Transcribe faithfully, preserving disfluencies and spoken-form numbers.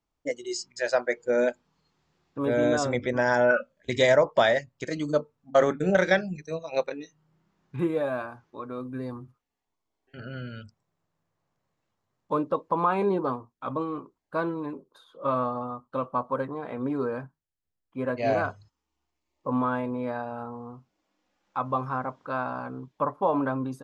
Ya, jadi bisa sampai ke ke Semifinal. semifinal Liga Eropa ya. Kita juga baru denger kan gitu anggapannya. Iya, Bodo Glimt. Mm-mm. Untuk pemain nih Bang, Abang kan uh, klub favoritnya M U ya. Kira-kira Ya, pemain yang Abang harapkan perform dan bisa